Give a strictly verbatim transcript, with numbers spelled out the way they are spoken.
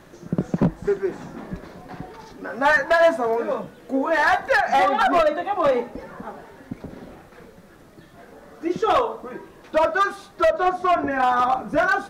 Bébé. Dale savon. Couette. Elle boy, t'es boy. Ticho. Oui. Toto toto sonne à zéro